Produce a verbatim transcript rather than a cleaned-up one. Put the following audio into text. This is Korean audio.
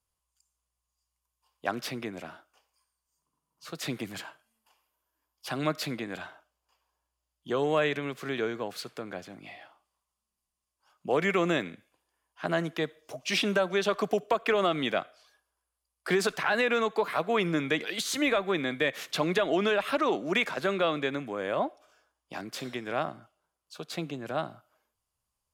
양 챙기느라, 소 챙기느라, 장막 챙기느라 여호와의 이름을 부를 여유가 없었던 가정이에요. 머리로는 하나님께 복 주신다고 해서 그 복 받기로 납니다. 그래서 다 내려놓고 가고 있는데, 열심히 가고 있는데 정작 오늘 하루 우리 가정 가운데는 뭐예요? 양 챙기느라, 소 챙기느라